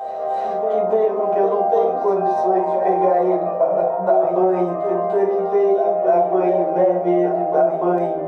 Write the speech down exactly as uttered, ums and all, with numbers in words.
Que veio porque eu não tenho condições de pegar ele para dar banho. Tanto ele veio dar banho, né? Medo, dar banho.